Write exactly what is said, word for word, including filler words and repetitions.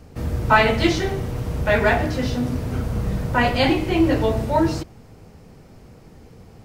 By addition, by repetition, by anything that will force